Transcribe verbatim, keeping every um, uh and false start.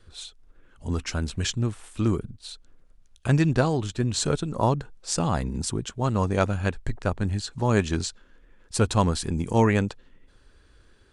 on the transmission of fluids, and indulged in certain odd signs which one or the other had picked up in his voyages, Sir Thomas in the Orient,